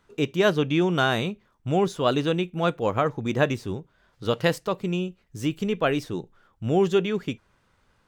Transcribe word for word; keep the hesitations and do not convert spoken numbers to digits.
এতিয়া যদিও নাই মোৰ ছোৱালীজনীক মই পঢ়াৰ সুবিধা দিছোঁ যথেষ্টখিনি যিখিনি পাৰিছোঁ মোৰ যদিও শিক